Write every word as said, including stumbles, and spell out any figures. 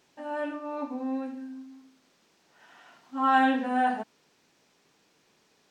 Alleluia. Alleluia.